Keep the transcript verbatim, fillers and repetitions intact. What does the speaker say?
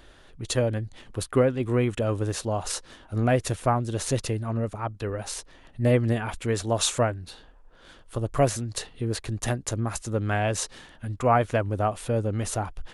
returning, was greatly grieved over this loss, and later founded a city in honour of Abderus, naming it after his lost friend. For the present, he was content to master the mares and drive them without further mishap,